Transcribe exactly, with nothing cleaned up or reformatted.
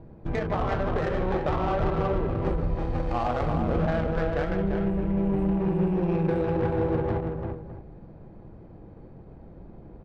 के बाण से उतार दो, आरंभ है प्रचंड।